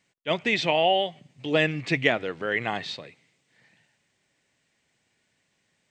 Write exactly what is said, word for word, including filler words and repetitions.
Don't these all blend together very nicely?